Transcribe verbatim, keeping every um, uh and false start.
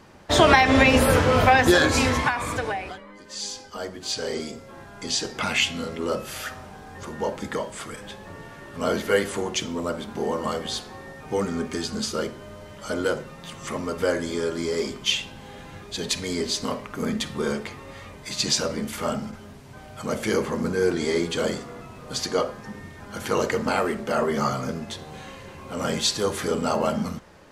Memories for us yes. who's passed away. It's, I would say it's a passion and love for what we got for it. And I was very fortunate when I was born. I was born in the business I, I loved from a very early age. So to me it's not going to work, it's just having fun. And I feel from an early age I must have got, I feel like I married Barry Ireland, and I still feel now I'm